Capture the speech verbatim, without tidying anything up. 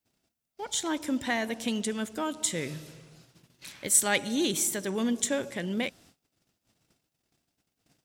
What shall I compare the kingdom of God to? It's like yeast that a woman took and mixed